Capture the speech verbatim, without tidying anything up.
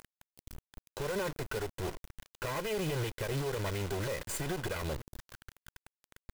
கொரநாட்டு கருப்பூர் காவேரி எல்லை கரையோரம் அமைந்துள்ள சிறு கிராமம்.